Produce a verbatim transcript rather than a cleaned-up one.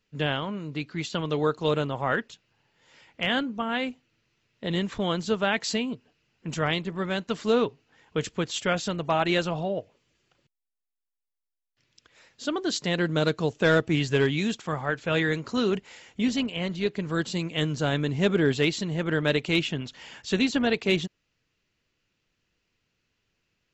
down and decrease some of the workload on the heart, and by an influenza vaccine and trying to prevent the flu, which puts stress on the body as a whole. Some of the standard medical therapies that are used for heart failure include using angioconverting enzyme inhibitors, A C E inhibitor medications. So these are medications